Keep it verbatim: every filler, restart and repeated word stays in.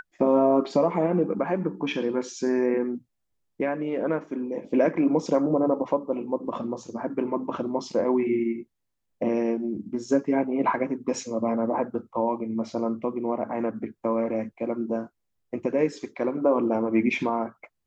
فبصراحة يعني بحب الكشري، بس يعني أنا في ال- في الأكل المصري عموما أنا بفضل المطبخ المصري، بحب المطبخ المصري قوي. آم، بالذات يعني إيه الحاجات الدسمة بقى، أنا بحب الطواجن مثلا، طاجن ورق عنب بالكوارع الكلام ده. أنت دايس في الكلام ده ولا ما بيجيش معاك؟